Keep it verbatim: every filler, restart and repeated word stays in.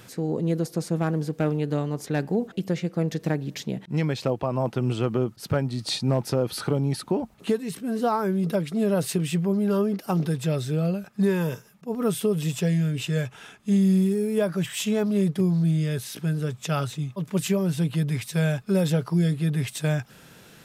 niedostosowanym zupełnie do noclegu i to się kończy tragicznie. Nie myślał pan o tym, żeby spędzić noce w schronisku? Kiedyś spędzałem i tak nieraz się przypominał i tamte czasy, ale nie. Po prostu odzwyczaiłem się i jakoś przyjemniej tu mi jest spędzać czas i odpoczywam sobie kiedy chcę, leżakuję kiedy chcę.